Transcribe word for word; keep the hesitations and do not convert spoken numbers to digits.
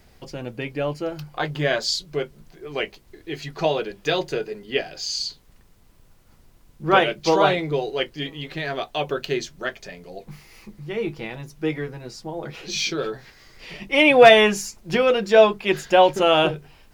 Delta and a big delta? I guess, but, like, if you call it a delta, then yes. Right. But a but triangle, like, like, you can't have an uppercase rectangle. Yeah, you can. It's bigger than a smaller case. Sure. Anyways, doing a joke, it's delta.